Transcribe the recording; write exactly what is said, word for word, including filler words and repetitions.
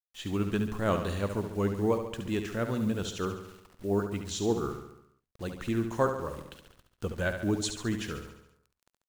She would have been proud to have her boy grow up to be a traveling minister or exhorter, like Peter Cartwright, the backwoods preacher.